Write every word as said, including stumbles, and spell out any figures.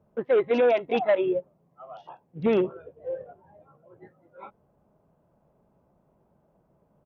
उसे इसीलिए एंट्री करी है जी।